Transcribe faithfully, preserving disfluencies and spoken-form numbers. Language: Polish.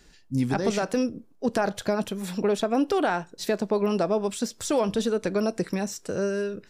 Nie wydaje A poza się... tym utarczka, znaczy w ogóle już awantura światopoglądowa, bo przy, przyłączy się do tego natychmiast yy,